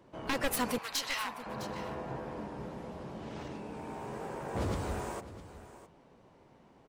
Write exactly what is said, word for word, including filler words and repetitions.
I've got something that should help.